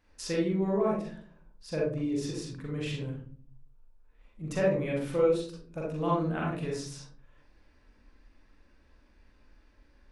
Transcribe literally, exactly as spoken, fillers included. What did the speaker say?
"Say you were right," said the Assistant Commissioner, "in telling me at first that the London anarchists